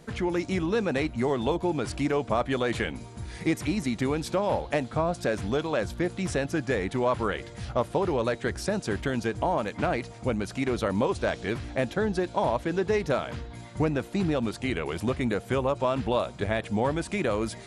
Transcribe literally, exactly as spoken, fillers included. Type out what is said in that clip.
virtually eliminate your local mosquito population. It's easy to install and costs as little as fifty cents a day to operate. A photoelectric sensor turns it on at night when mosquitoes are most active and turns it off in the daytime. When the female mosquito is looking to fill up on blood to hatch more mosquitoes,